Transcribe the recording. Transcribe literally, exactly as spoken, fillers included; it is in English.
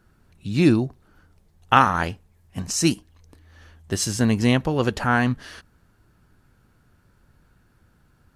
you, I, and C. This is an example of a time